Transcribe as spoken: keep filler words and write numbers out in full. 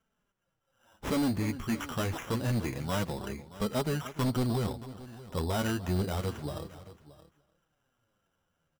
Some indeed preach Christ from envy and rivalry, but others from goodwill. The latter do it out of love.